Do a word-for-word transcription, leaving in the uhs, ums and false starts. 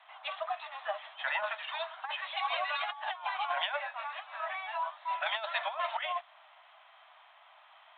Il faut que tu nous aides. J'ai rien fait du tout. Damien ? Damien, c'est toi ? Oui.